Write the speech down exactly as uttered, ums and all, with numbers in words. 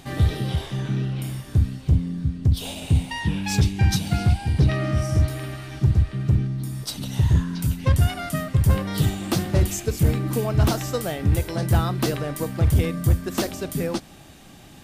The street corner hustling, nickel and dime dealing, Brooklyn kid with the sex appeal.